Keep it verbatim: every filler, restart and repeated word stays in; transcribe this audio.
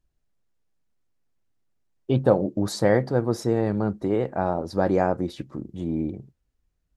Então, o o certo é você manter as variáveis tipo de